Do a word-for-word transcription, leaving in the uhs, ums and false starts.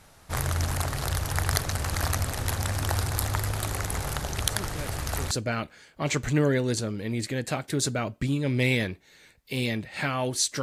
About entrepreneurialism, and he's going to talk to us about being a man and how strong